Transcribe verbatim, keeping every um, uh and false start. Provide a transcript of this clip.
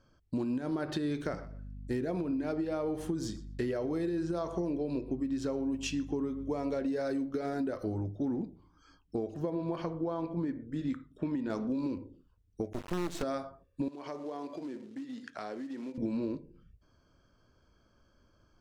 munnamateeka era munnabyabufuzi eyaweerezaako ng'omukubiriza w'olukiiko lw'eggwanga lya Uganda olukulu okuva mu mwaka gwa nkumi bbiri kkumi na gumu okutuusa mu mwaka gwa nkumi bbiri abiri mu gumu